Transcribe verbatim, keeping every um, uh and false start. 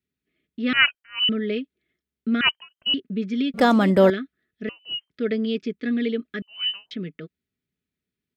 യാമുള്ളെ, മായാവി, ബിജ്ലി കാ മണ്ടോള തുടങ്ങിയ ചിത്രങ്ങളിലും അദ്ദേഹം വേഷമിട്ടു.